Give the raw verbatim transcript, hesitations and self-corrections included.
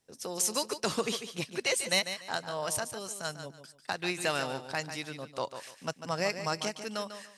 そう、すごく遠い、逆ですね。あの、佐藤さんの軽井沢を感じるのと、ま、ま真逆の